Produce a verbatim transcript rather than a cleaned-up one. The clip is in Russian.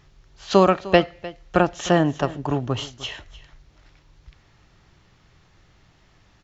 сорок пять процентов грубость.